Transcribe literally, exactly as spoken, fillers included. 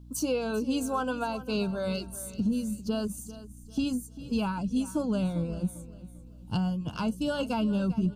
too. He's one of my favorites. He's just, he's, yeah, he's hilarious. And I feel like I know people